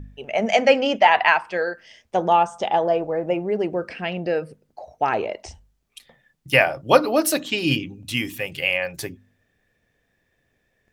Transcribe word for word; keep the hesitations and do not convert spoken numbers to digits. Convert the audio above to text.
And and they need that after the loss to L A, where they really were kind of quiet. Yeah. What what's the key, do you think, Anne, to